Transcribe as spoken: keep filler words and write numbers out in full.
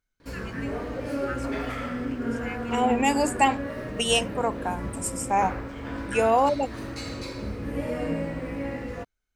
También tengo más favoritos. O sea, que A mí me sea. gustan bien crocantes, o sea, yo